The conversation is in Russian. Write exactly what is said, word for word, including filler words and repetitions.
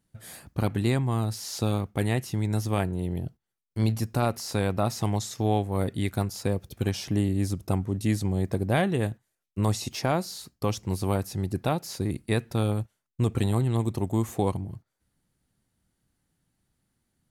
Проблема с понятиями и названиями. Медитация, да, само слово и концепт пришли из там буддизма и так далее, но сейчас то, что называется медитацией, это, ну, приняло немного другую форму.